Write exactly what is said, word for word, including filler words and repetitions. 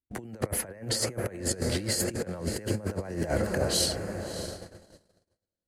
punt de referència paisatgístic en el terme de Valld'Arques.